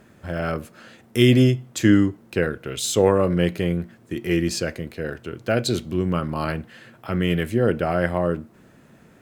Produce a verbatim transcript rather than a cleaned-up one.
have eighty-two characters. Sora making the eighty-second character. That just blew my mind. I mean, if you're a diehard